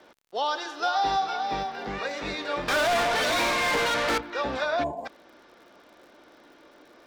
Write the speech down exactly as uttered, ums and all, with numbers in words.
What is love? Baby, don't hurt me. Don't hurt me.